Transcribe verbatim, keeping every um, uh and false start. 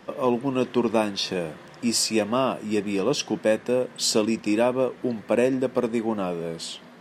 alguna tordanxa i si a mà hi havia l'escopeta, se li tirava un parell de perdigonades.